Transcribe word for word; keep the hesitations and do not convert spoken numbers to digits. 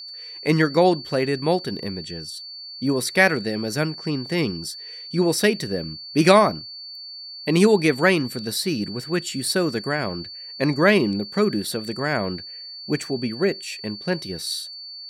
and your gold-plated molten images. You will scatter them as unclean things. You will say to them, Begone! And he will give rain for the seed with which you sow the ground, and grain the produce of the ground, which will be rich and plenteous.